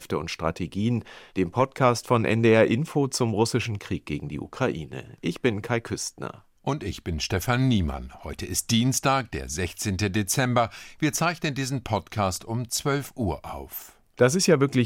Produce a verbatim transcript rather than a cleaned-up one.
und Strategien, dem Podcast von N D R Info zum russischen Krieg gegen die Ukraine. Ich bin Kai Küstner. Und ich bin Stefan Niemann. Heute ist Dienstag, der sechzehnten Dezember. Wir zeichnen diesen Podcast um zwölf Uhr auf. Das ist ja wirklich